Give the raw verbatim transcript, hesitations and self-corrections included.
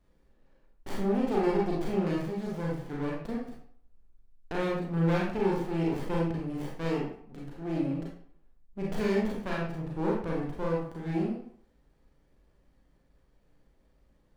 Fully delivered the two messages as directed, and miraculously escaping his fate, the Tweed returned to Phantom Port by the twelve three